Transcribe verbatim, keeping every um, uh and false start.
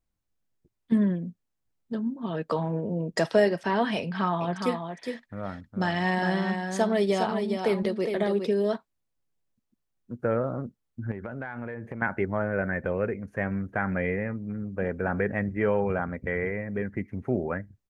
Ừm, đúng rồi, còn cà phê cà pháo hẹn hò Hẹn chứ. hò chứ. Đúng rồi, đúng rồi. Mà xong Mà rồi giờ xong rồi ông giờ tìm được ông việc ở tìm được đâu việc. chưa? Tớ thì vẫn đang lên trên mạng tìm thôi. Lần này tớ định xem sang mấy về làm bên en gi ô, làm mấy cái bên phi chính phủ ấy.